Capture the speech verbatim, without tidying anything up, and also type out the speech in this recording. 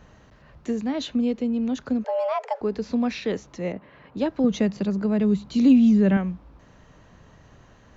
Ты знаешь, мне это немножко напоминает какое-то сумасшествие. Я, получается, разговариваю с телевизором.